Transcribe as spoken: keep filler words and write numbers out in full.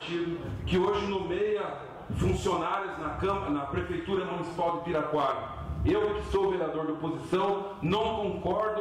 que hoje nomeia funcionários na, Câmara, na Prefeitura Municipal de Piraquara. Eu, que sou vereador de oposição, não concordo